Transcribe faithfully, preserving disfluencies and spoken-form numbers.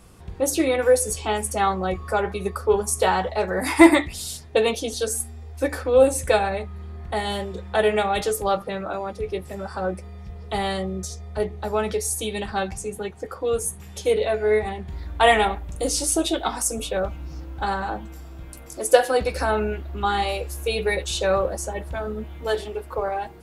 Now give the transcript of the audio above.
Mister Universe is hands down like gotta be the coolest dad ever. I think he's just the coolest guy, and I don't know, I just love him. I want to give him a hug, and I, I want to give Steven a hug because he's like the coolest kid ever, and I don't know, it's just such an awesome show. Uh, it's definitely become my favorite show aside from Legend of Korra.